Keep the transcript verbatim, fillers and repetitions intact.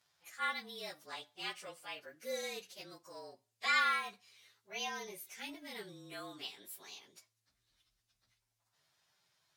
dichotomy of like natural fiber good, chemical bad, rayon is kind of in a no man's land.